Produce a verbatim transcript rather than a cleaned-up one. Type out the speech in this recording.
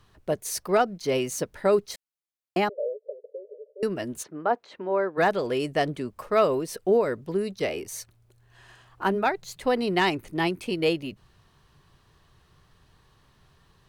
but scrub jays approach mammals, including humans, much more readily than do crows or blue jays. On March twenty-ninth, nineteen eighty,